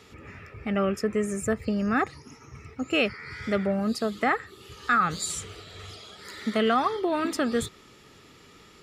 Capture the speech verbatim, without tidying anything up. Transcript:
and also this is the femur. Okay, the bones of the arms. The long bones of the